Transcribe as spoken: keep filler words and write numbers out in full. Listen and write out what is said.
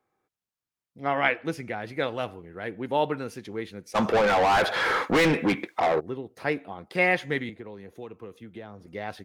All right, listen, guys, you got to level with me, right? We've all been in a situation at some point in our lives when we are a little tight on cash. Maybe you could only afford to put a few gallons of gas in